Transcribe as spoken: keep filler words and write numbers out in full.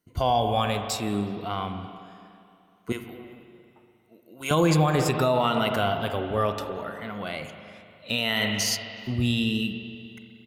Paul wanted to, um, we we always wanted to go on like a like a world tour in a way, and we